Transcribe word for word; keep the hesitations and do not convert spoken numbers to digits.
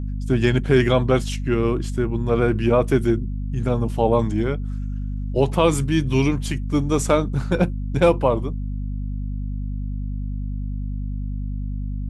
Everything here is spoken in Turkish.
İşte yeni peygamber çıkıyor. İşte bunlara biat edin, inanın falan diye. O tarz bir durum çıktığında sen ne yapardın?